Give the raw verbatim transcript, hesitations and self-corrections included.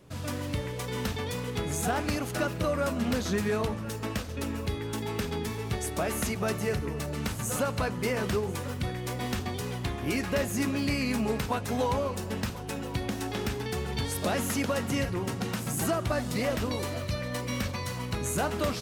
За мир, в котором мы живем. Спасибо деду за победу, и до земли ему поклон. Спасибо деду за победу, за то, что